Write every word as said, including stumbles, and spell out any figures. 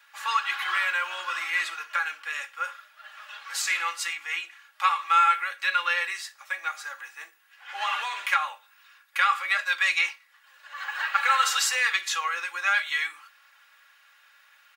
Followed your career now over the years with a pen and paper. As seen on T V, Pat and Margaret, dinner ladies, I think that's everything. Oh, and one, Cal. Can't forget the biggie. I can honestly say, Victoria, that without you,